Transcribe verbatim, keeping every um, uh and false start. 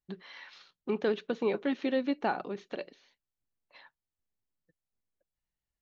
Então, tipo assim, eu prefiro evitar o estresse.